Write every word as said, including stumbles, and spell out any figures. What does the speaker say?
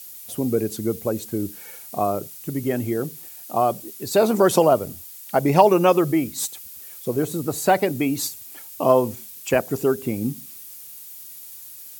one, but it's a good place to uh, to begin here. Uh, it says in verse eleven, I beheld another beast. So this is the second beast of chapter thirteen.